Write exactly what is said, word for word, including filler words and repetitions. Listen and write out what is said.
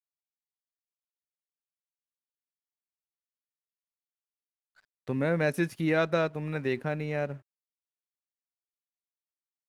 तुम्हें मैसेज किया था, तुमने देखा नहीं यार।